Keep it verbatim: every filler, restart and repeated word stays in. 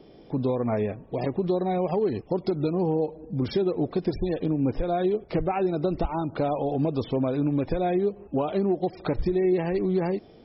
ku dooranayaan waxay ku dooranayaan waxa weeye horta danuhu bulshada uu ka tirsan yahay inuu matalayo ka bacdina danta caamka oo ummadda Soomaaliyeed inuu matalayo waa inuu qof karti leeyahay u yahay